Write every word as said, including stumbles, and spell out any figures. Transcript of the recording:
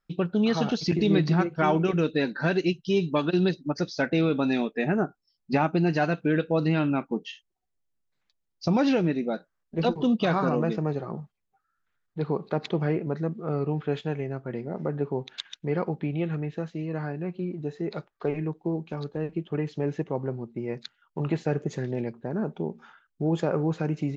पर तुम ये हाँ सोचो सिटी में जहाँ एक्टिविटी की क्राउडेड होते हैं घर, एक के एक बगल में मतलब सटे हुए बने होते हैं ना, जहाँ पे ना ज्यादा पेड़ पौधे हैं और ना कुछ। समझ रहे हो मेरी बात? तब देखो, तुम क्या हाँ हाँ मैं करोगे? समझ रहा हूँ। देखो तब तो भाई मतलब रूम फ्रेशनर लेना पड़ेगा, बट देखो मेरा ओपिनियन हमेशा से ये रहा है ना कि जैसे अब कई लोग को क्या होता है कि थोड़े स्मेल से प्रॉब्लम होती है, उनके सर पे चढ़ने लगता है ना, तो वो सा, वो सारी चीजें